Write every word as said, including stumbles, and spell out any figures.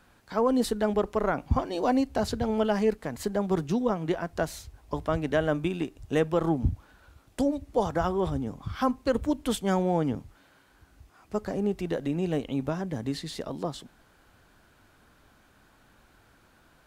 Kawan ni sedang berperang. Hak ni wanita sedang melahirkan, sedang berjuang di atas, orang panggil dalam bilik, labor room. Tumpah darahnya, hampir putus nyawanya. Apakah ini tidak dinilai ibadah di sisi Allah?